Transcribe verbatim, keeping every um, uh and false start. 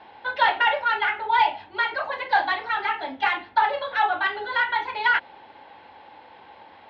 มันเกิดมาด้วยความรักด้วยมันก็ควรจะเกิดมาด้วยความรักเหมือนกันตอนที่มึงเอากับมันมึงก็รักมันใช่ไหมล่ะ